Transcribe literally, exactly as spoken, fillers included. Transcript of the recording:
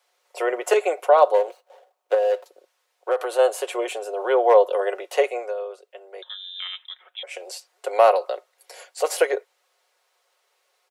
So we're going to be taking problems that represent situations in the real world, and we're going to be taking those and making questions to model them. So let's look at